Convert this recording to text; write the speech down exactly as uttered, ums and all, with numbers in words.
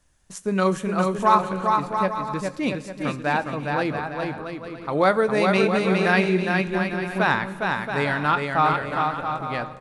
The notion of profit is kept distinct from that of labor. However they may be united in fact, they are not thought together.